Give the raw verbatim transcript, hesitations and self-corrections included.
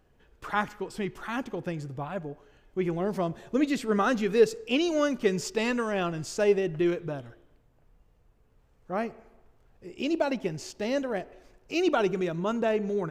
Practical, so many practical things of the Bible we can learn from. Let me just remind you of this. Anyone can stand around and say they'd do it better. Right? Anybody can stand around. Anybody can be a Monday morning